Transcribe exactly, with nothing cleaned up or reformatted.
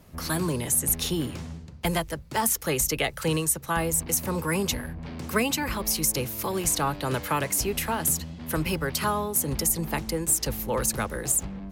cleanliness is key, and that the best place to get cleaning supplies is from Grainger. Grainger helps you stay fully stocked on the products you trust, from paper towels and disinfectants to floor scrubbers.